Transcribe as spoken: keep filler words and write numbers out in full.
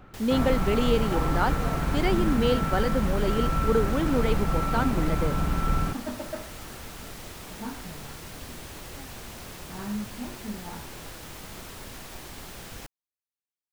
நீங்கள் வெளியேறியிருந்தால், திரையின் மேல் வலது மூலையில் ஒரு உள்நுழைவு பொத்தான் உள்ளது.